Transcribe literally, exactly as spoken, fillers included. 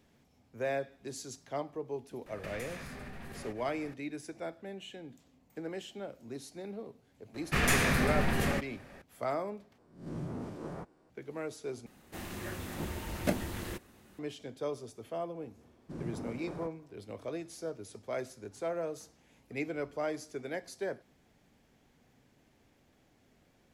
that this is comparable to arayas. So why indeed is it not mentioned in the Mishnah? Lisninhu. At least it should be found. The Gemara says, Mishnah tells us the following. There is no yibum, there's no chalitza, this applies to the tzaras, and even applies to the next step.